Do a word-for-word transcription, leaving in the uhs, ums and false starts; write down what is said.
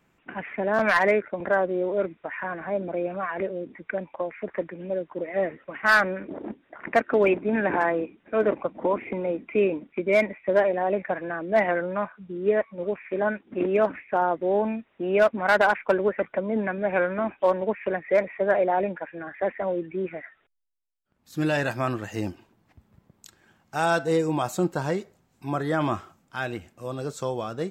السلام عليكم راديو ورد waxaan ahay Maryama Cali oo degan koonfurta degmada Gurceel waxaan dhakhtarka weydiin lahaay cudurka covid nineteen sideen isaga ilaalin karnaa ma helno biyo nagu filan iyo saabuun iyo marada afka lagu xirto midna ma helno oo nagu filan sideen isaga ilaalin karnaa saasaan weydiihaa Bismillahir Rahmanir Rahim aad ay u macsan tahay Maryama Cali oo naga soo waaday